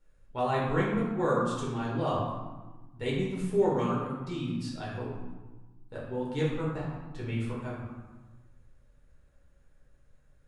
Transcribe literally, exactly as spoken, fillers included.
While I bring but words to my love, they be the forerunner of deeds, I hope, that will give her back to me forever.